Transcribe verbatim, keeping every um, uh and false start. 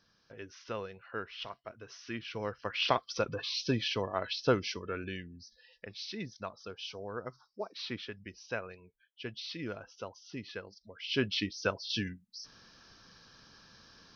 is selling her shop at the seashore, for shops at the seashore are so sure to lose, and she's not so sure of what she should be selling. Should she uh, sell seashells, or should she sell shoes?